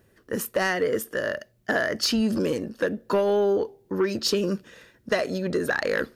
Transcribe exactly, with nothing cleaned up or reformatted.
the status, the uh, achievement, the goal reaching that you desire.